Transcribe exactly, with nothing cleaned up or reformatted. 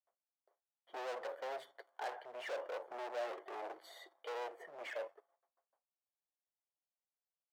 He was the first Archbishop of Louvain and its eighth bishop.